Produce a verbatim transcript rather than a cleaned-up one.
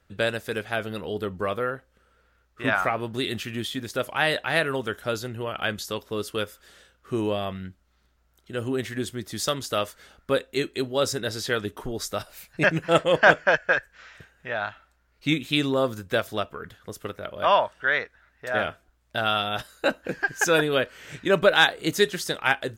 benefit of having an older brother who yeah. probably introduced you to stuff. I, I had an older cousin who I, I'm still close with, who um, you know, who introduced me to some stuff, but it, it wasn't necessarily cool stuff. You know? yeah. He he loved Def Leppard. Let's put it that way. Oh, great. Yeah. Yeah. Uh, so anyway, you know, but I, it's interesting. I